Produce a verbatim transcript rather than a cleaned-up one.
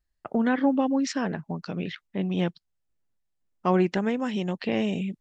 Una rumba muy sana, Juan Camilo, en mi época. Ahorita me imagino que